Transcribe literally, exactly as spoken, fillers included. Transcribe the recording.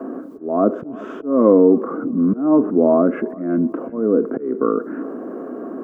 lots of soap, mouthwash, and toilet paper.